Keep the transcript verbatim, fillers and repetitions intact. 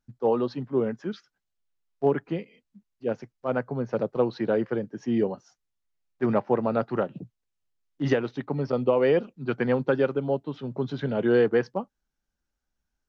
todos los influencers, porque ya se van a comenzar a traducir a diferentes idiomas de una forma natural. Y ya lo estoy comenzando a ver. Yo tenía un taller de motos, un concesionario de Vespa,